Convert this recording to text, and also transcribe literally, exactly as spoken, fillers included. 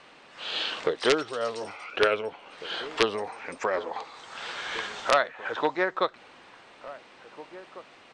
Wait, there's razzle, dazzle, frizzle, and frazzle. Alright, let's go get it cooked. Alright, let's go get it cooked.